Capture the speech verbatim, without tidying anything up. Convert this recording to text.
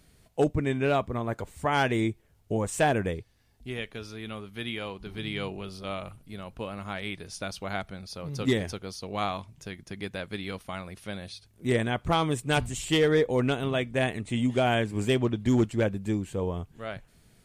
opening it up and on like a Friday or a Saturday. Yeah, because you know the video, the video was uh, you know put on a hiatus. That's what happened. So it took yeah. it took us a while to to get that video finally finished. Yeah, and I promised not to share it or nothing like that until you guys was able to do what you had to do. So uh, right.